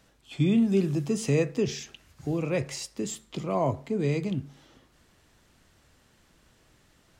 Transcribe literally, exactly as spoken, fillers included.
Kyn ville til seters, og rekste strake vegen.